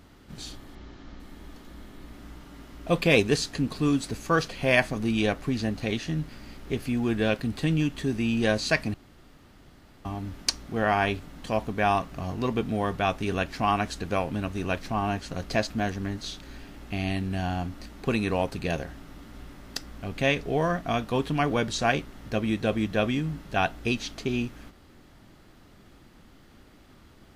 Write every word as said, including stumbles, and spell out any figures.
Okay, this concludes the first half of the uh, presentation. If you would uh, continue to the uh, second, um, where I talk about uh, a little bit more about the electronics, development of the electronics, uh, test measurements, and um, putting it all together. Okay, or uh, go to my website, w w w dot h t